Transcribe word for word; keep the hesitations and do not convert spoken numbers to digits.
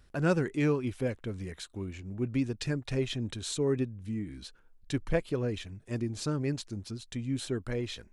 Another ill effect of the exclusion would be the temptation to sordid views, to peculation, and in some instances to usurpation.